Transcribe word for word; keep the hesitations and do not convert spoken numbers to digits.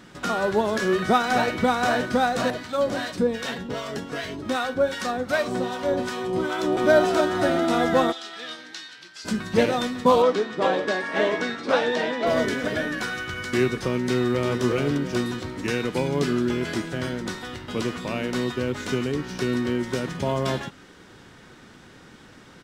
I wanna ride, ride, ride that glory train. Now with my race on it through, there's one thing I want to get on board and ride that glory train. Hear the thunder of our engines, get aboard her if we can, for the final destination is that far off